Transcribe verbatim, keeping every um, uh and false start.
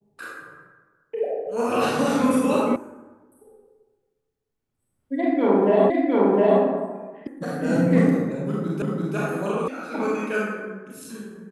بجد والله بجد والله. انا هموت من الضحك مره، عشان هو دي كان